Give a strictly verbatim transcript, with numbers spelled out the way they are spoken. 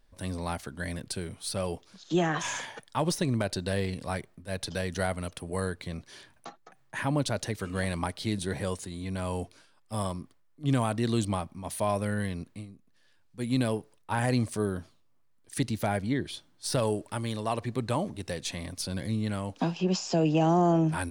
things in life for granted too. So yes, I was thinking about today, like that today, driving up to work, and how much I take for granted. My kids are healthy, you know. Um, you know, I did lose my my father, and, and but you know, I had him for fifty-five years. So I mean, a lot of people don't get that chance, and, and you know. Oh, he was so young. I